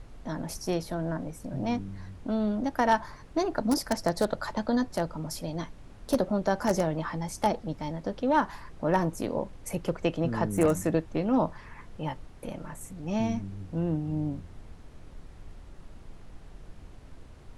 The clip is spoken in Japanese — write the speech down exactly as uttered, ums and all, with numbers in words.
あのシチュエーションなんですよね、うん、うん、だから何かもしかしたらちょっと硬くなっちゃうかもしれないけど本当はカジュアルに話したいみたいな時はランチを積極的に活用するっていうのをやってますね、うんうんうん、